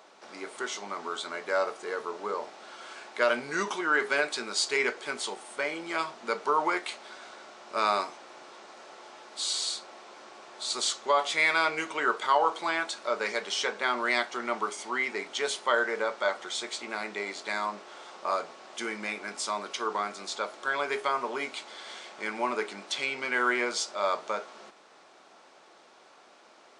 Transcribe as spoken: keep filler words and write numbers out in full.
the official numbers, and I doubt if they ever will. Got a nuclear event in the state of Pennsylvania, the Berwick uh, Susquehanna nuclear power plant. Uh, they had to shut down reactor number three. They just fired it up after sixty-nine days down, uh, doing maintenance on the turbines and stuff. Apparently they found a leak in one of the containment areas, uh, but